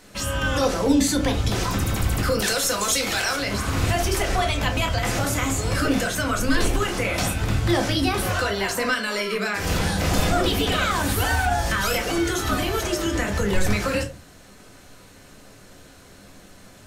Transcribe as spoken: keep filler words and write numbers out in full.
Todo un super equipo. Juntos somos imparables. Así se pueden cambiar las cosas. Juntos somos más fuertes. ¿Lo pillas? Con la semana Ladybug. ¡Unificaos! Ahora juntos podremos disfrutar con los mejores...